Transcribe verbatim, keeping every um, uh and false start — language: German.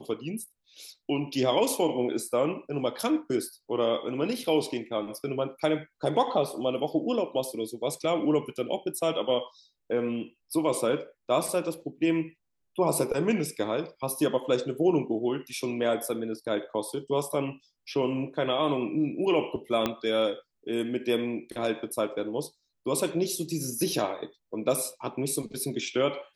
verdienst. Und die Herausforderung ist dann, wenn du mal krank bist oder wenn du mal nicht rausgehen kannst, wenn du mal keine, keinen Bock hast und mal eine Woche Urlaub machst oder sowas, klar, Urlaub wird dann auch bezahlt, aber ähm, sowas halt, da ist halt das Problem, du hast halt ein Mindestgehalt, hast dir aber vielleicht eine Wohnung geholt, die schon mehr als dein Mindestgehalt kostet, du hast dann schon, keine Ahnung, einen Urlaub geplant, der äh, mit dem Gehalt bezahlt werden muss. Du hast halt nicht so diese Sicherheit und das hat mich so ein bisschen gestört,